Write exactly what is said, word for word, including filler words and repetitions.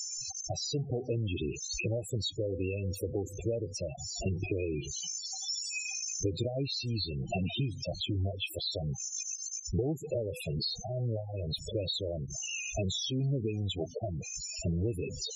A simple injury can often spell the end for both predator and prey. The dry season and heat are too much for some. Both elephants and lions press on, and soon the rains will come, and with it